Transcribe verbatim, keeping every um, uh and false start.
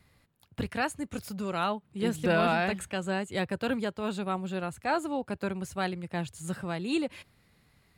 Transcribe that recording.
Прекрасный процедурал, если да. можно так сказать, и о котором я тоже вам уже рассказывала, который мы с Валей, мне кажется, захвалили.